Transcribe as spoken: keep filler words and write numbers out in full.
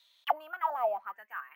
อันนี้มันอะไรอะคะจ๊ะจ๋า